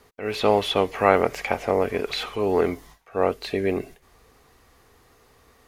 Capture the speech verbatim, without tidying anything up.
There is also a private Catholic school in Protivin.